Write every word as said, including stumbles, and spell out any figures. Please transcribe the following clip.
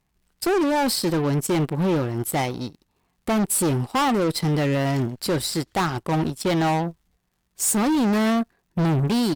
做的要死的文件不会有人在意，但简化流程的人就是大功一件咯。所以呢，努力